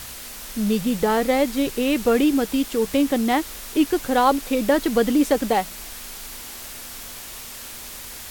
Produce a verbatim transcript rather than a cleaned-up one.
मिगी डर ऐ जे एह् बड़ी मती चोटें कन्नै इक खराब खेढा च बदली सकदा ऐ।